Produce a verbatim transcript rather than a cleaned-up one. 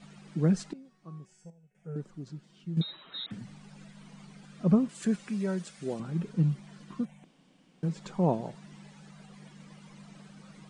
Resting on the solid earth was a human being, about fifty yards wide and pretty as tall.